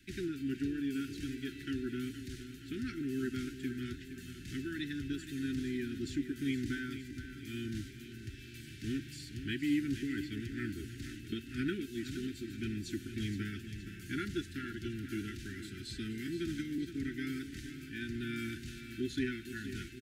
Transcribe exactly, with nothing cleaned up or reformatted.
thinking that the majority of that's going to get covered up, so I'm not going to worry about it too much. I've already had this one in the uh, the super clean bath um, once, maybe even twice, I don't remember. But I know at least once it's been in the super clean bath, and I'm just tired of going through that process. So I'm going to go with what I got, and uh, we'll see how it turns out.